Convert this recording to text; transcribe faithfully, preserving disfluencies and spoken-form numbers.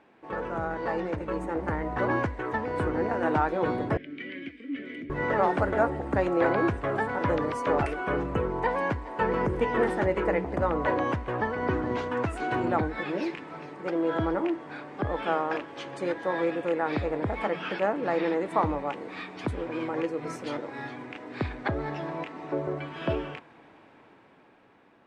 ఒక లైన్ అయితే గీసాను హ్యాండ్తో, చూడండి అది అలాగే ఉంటుంది. ప్రాపర్గా కుక్ అయింది అని అర్థం చేసుకోవాలి. థిక్నెస్ అనేది కరెక్ట్గా ఉంటుంది, ఇలా ఉంటుంది. దీని మీద మనం ఒక చేతితో వేలుతో ఇలా అంటే కనుక కరెక్ట్గా లైన్ అనేది ఫామ్ అవ్వాలి. చూడండి మళ్ళీ చూపిస్తున్నాను.